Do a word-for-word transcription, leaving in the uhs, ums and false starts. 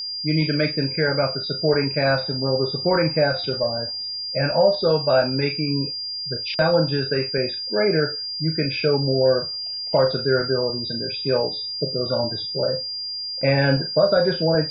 you need to make them care about the supporting cast and will the supporting cast survive. And also by making the challenges they face greater, you can show more parts of their abilities and their skills, put those on display. And plus, I just wanted